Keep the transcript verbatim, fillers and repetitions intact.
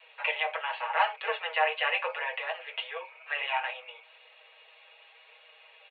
Akhirnya penasaran, terus mencari-cari keberadaan video Meliana ini.